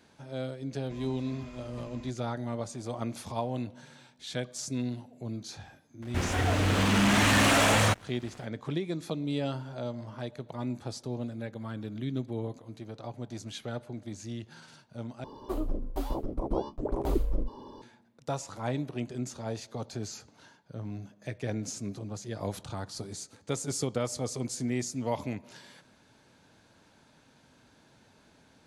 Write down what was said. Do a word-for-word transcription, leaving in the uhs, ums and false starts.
äh, interviewen äh, und die sagen mal, was sie so an Frauen schätzen. Und nächste predigt eine Kollegin von mir, ähm, Heike Brand, Pastorin in der Gemeinde in Lüneburg, und die wird auch mit diesem Schwerpunkt wie sie ähm, das reinbringt ins Reich Gottes, ähm, ergänzend, und was ihr Auftrag so ist. Das ist so das, was uns die nächsten Wochen